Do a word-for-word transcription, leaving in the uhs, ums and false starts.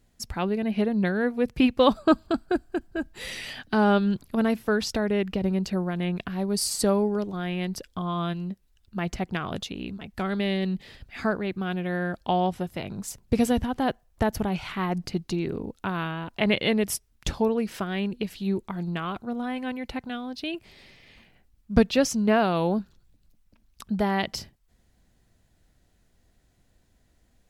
It's probably going to hit a nerve with people. um, when I first started getting into running, I was so reliant on my technology, my Garmin, my heart rate monitor, all the things, because I thought that that's what I had to do. Uh, and it, and it's totally fine if you are not relying on your technology, but just know that